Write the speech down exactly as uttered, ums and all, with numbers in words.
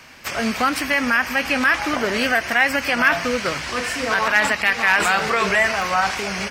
Enquanto tiver mato, vai queimar tudo ali, atrás vai quemar vai. tudo. Ô, tia, atrás daquela casa. Mas o problema lá tem muito.